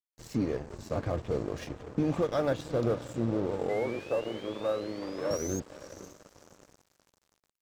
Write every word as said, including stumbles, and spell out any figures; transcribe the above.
მცირე საქართველოში. იმ ქვეყანაში, სადაც ორი სამი ჟურნალი არის